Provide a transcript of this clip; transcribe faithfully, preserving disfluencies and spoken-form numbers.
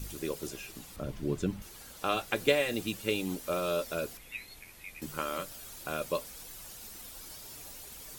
to the opposition uh, towards him. Uh, again, he came uh, uh, in power, uh, but